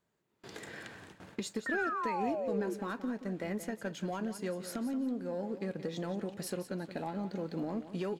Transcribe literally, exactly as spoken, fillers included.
Iš tikrųjų taip, mes matome tendenciją, kad žmonės jau sąmoningiau ir dažniau pasirūpina kelionių draudimu, jau